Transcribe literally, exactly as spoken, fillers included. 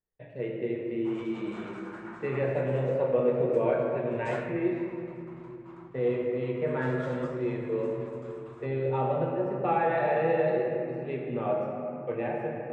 É que aí teve. Teve essa menina dessa banda que eu gosto, teve Nightwish, teve. Quem mais conhecido? Teve, a banda principal era, era Slipknot, conhece?